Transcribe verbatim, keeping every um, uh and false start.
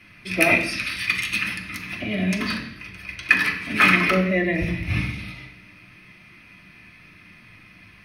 box. And I'm going to go ahead and